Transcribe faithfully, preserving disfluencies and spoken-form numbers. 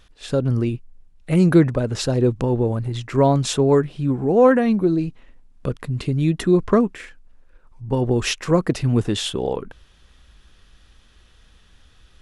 Suddenly, angered by the sight of Bobo and his drawn sword, he roared angrily, but continued to approach. Bobo struck at him with his sword.